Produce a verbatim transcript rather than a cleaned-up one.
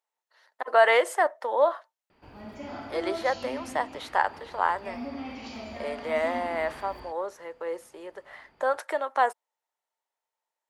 Agora, esse ator, ele já tem um certo status lá, né? Ele é famoso, reconhecido. Tanto que no passado